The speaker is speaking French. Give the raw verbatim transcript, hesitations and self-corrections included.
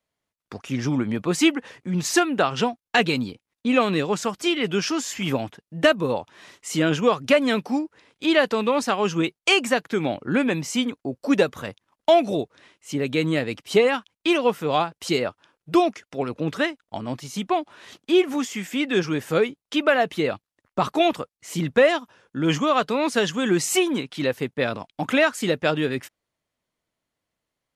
Pour qu'il joue le mieux possible, une somme d'argent à gagner. Il en est ressorti les deux choses suivantes. D'abord, si un joueur gagne un coup, il a tendance à rejouer exactement le même signe au coup d'après. En gros, s'il a gagné avec Pierre, il refera Pierre. Donc, pour le contrer, en anticipant, il vous suffit de jouer feuille qui bat la pierre. Par contre, s'il perd, le joueur a tendance à jouer le signe qu'il a fait perdre. En clair, s'il a perdu avec